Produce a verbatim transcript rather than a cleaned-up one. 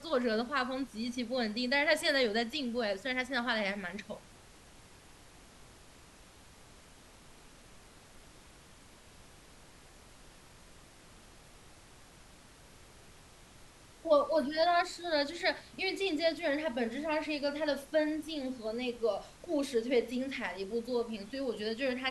作者的画风极其不稳定，但是他现在有在进步，虽然他现在画的还是蛮丑。我我觉得是的，就是因为《进阶巨人》它本质上是一个它的分镜和那个故事特别精彩的一部作品，所以我觉得就是它